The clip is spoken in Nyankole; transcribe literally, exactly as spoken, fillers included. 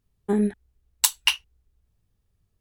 ana